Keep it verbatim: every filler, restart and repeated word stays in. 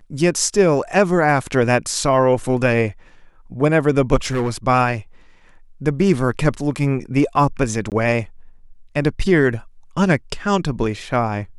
Yet still, ever after that sorrowful day, whenever the butcher was by, the beaver kept looking the opposite way, and appeared unaccountably shy.